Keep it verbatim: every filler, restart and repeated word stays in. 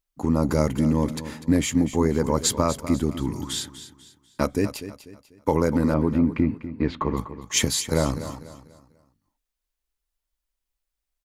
Gunagar du Nord, než mu pojede vlak zpátky do Toulouse. A teď, pohledne na hodinky, je skoro šest ráno.